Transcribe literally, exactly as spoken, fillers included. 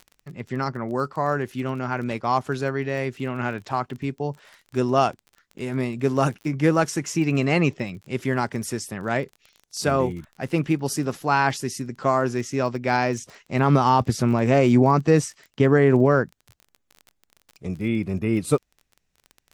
And if you're not going to work hard, if you don't know how to make offers every day, if you don't know how to talk to people, good luck. I mean, good luck, good luck succeeding in anything if you're not consistent, right? So Indeed. I think people see the flash, they see the cars, they see all the guys, and I'm the opposite. I'm like, hey, you want this? Get ready to work. Indeed, indeed. So